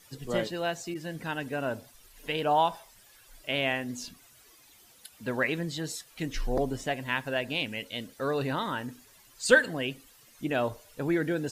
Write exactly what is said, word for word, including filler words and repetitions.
potentially right. last season kind of going to fade off. And the Ravens just controlled the second half of that game. And, and early on, certainly, you know, if we were doing this